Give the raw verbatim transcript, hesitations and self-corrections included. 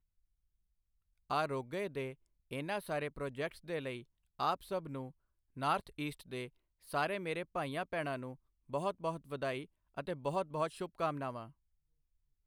ਆਰੋਗਯ ਦੇ ਇਨ੍ਹਾਂ ਸਾਰੇ ਪ੍ਰੋਜੈਕਟਸ ਦੇ ਲਈ ਆਪ ਸਭ ਨੂੰ, ਨਾਰਥ ਈਸਟ ਦੇ ਸਾਰੇ ਮੇਰੇ ਭਾਈਆਂ ਭੈਣਾਂ ਨੂੰ ਬਹੁਤ ਬਹੁਤ ਵਧਾਈ ਅਤੇ ਬਹੁਤ ਬਹੁਤ ਸ਼ੁਭਕਾਮਨਾਵਾਂ।